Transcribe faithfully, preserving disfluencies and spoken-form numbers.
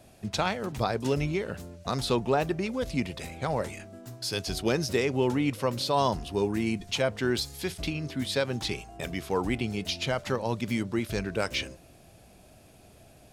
Entire Bible in a year. I'm so glad to be with you today. How are you? Since it's Wednesday, we'll read from Psalms. We'll read chapters fifteen through seventeen. And before reading each chapter, I'll give you a brief introduction.